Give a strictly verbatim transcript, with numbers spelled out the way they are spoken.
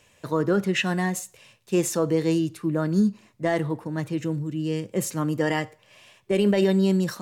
اعتقاداتشان است که سابقه‌ای طولانی در حکومت جمهوری اسلامی دارد. در این بیانیه می‌خواهد